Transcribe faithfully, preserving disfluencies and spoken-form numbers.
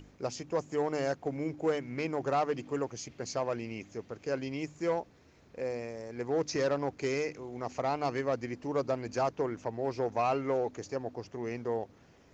la situazione è comunque meno grave di quello che si pensava all'inizio, perché all'inizio eh, le voci erano che una frana aveva addirittura danneggiato il famoso vallo che stiamo costruendo